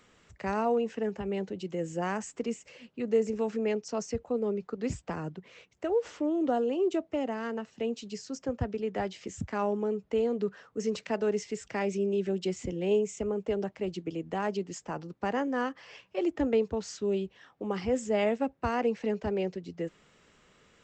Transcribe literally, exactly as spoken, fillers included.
O enfrentamento de desastres e o desenvolvimento socioeconômico do Estado. Então, o fundo, além de operar na frente de sustentabilidade fiscal, mantendo os indicadores fiscais em nível de excelência, mantendo a credibilidade do Estado do Paraná, ele também possui uma reserva para enfrentamento de desastres